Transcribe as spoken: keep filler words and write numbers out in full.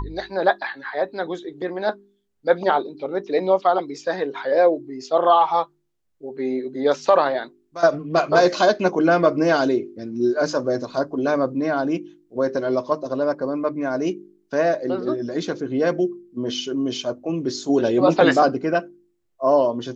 ان احنا لا، احنا حياتنا جزء كبير منها مبني على الانترنت، لان هو فعلا بيسهل الحياه وبيسرعها وبي- وبييسرها يعني. بق- بق- بقت بس حياتنا كلها مبنية عليه، يعني للأسف بقت الحياة كلها مبنية عليه، وبقت العلاقات أغلبها كمان مبنية عليه. بالظبط، فالعيشة في غيابه مش مش هتكون بالسهولة، مش هي تبقى ممكن سلسه. بعد كده اه مش